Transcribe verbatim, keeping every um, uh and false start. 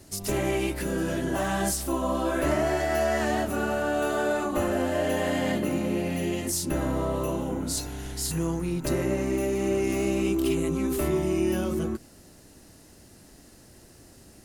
Stay could last forever when it snows. Snowy day, can you feel the